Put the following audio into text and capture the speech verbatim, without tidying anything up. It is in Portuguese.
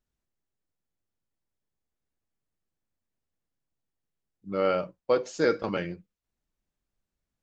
É, pode ser também.